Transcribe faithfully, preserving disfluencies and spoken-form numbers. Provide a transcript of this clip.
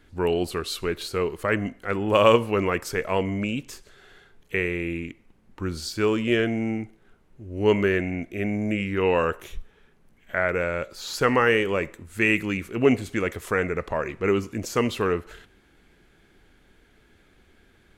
roles or switch. So if I, I love when, like, say I'll meet a Brazilian woman in New York at a semi, like, vaguely, it wouldn't just be like a friend at a party, but it was in some sort of